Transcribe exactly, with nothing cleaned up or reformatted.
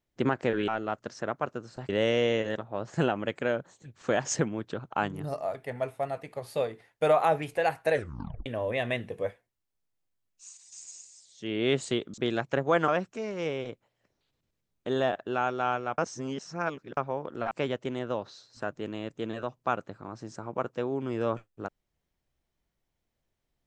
última que vi, la, la tercera parte, tú sabes, de, de los Juegos del Hambre, creo, fue hace muchos años. No, qué mal fanático soy. Pero ah, viste las tres. Y no, obviamente, pues. Sí, sí, vi las tres. Bueno, es que la, la, la, la, Sin Sajo, la, la que ella tiene dos, o sea, tiene, tiene dos partes, como Sin Sajo parte uno y dos. La,